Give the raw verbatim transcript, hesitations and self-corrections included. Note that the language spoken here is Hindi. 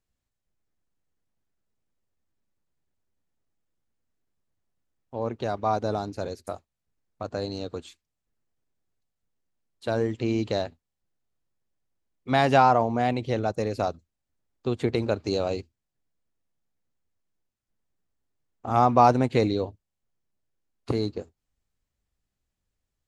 और क्या, बादल आंसर है इसका। पता ही नहीं है कुछ। चल ठीक है। मैं जा रहा हूँ, मैं नहीं खेल रहा तेरे साथ। तू चीटिंग करती है भाई। हाँ बाद में खेलियो। ठीक है।